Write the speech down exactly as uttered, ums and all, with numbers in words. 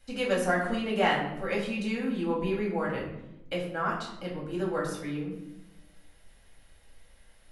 to give us our queen again, for if you do, you will be rewarded. If not, it will be the worse for you.